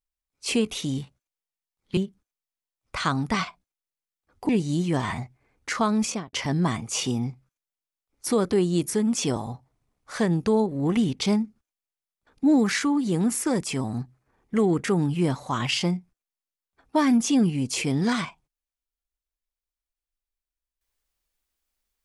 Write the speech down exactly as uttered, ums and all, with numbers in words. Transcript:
缺题。离，唐代。日已远，窗下尘满勤。坐对一樽酒，恨多无力斟。木疏萤色迥，露重月华深。万径与群赖。